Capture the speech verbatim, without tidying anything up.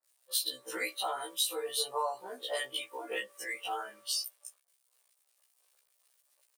arrested three times for his involvement and deported three times.